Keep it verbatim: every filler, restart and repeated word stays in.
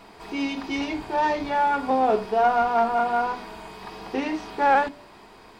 и тихая вода. Ты скажи.